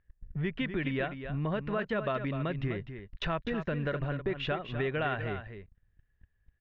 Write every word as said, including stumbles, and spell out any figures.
Wikipedia महत्त्वाच्या बाबींमध्ये छापील संदर्भांपेक्षा वेगळा आहे.